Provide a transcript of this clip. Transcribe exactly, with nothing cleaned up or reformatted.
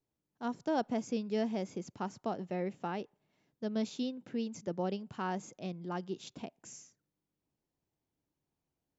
after a passenger has his passport verified the machine prints the boarding pass and luggage tags